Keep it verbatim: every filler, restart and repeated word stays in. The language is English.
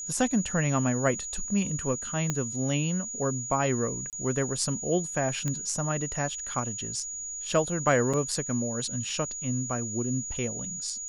The second turning on my right took me into a kind of lane or by-road where there were some old-fashioned, semi-detached cottages, sheltered by a row of sycamores and shut in by wooden palings.